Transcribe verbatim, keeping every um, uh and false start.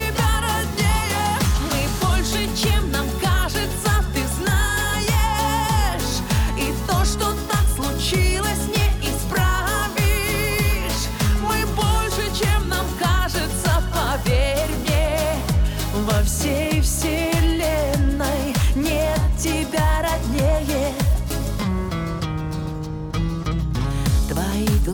Во всей вселенной нет тебя роднее. Твои